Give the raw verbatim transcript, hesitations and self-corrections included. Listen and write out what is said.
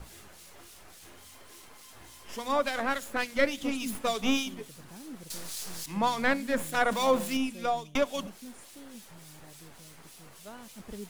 شما در هر سنگری که ایستادید مانند سربازی لایق و